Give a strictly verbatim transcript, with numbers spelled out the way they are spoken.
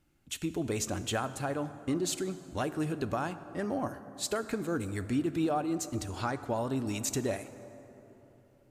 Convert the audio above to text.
People based on job title, industry, likelihood to buy, and more. Start converting your B two B audience into high-quality leads today.